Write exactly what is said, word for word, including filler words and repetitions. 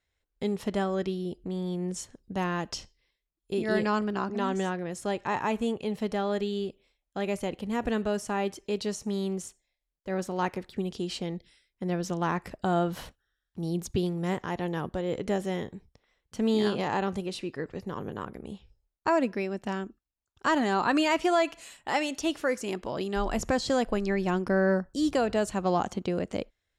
infidelity means that it, you're it, non-monogamous. Non-monogamous. Like, I, I think infidelity, like I said, can happen on both sides. It just means there was a lack of communication and there was a lack of needs being met. I don't know, but it, it doesn't, to me, yeah. I don't think it should be grouped with non-monogamy. I would agree with that. I don't know. I mean, I feel like, I mean, take for example, you know, especially like when you're younger, ego does have a lot to do with it.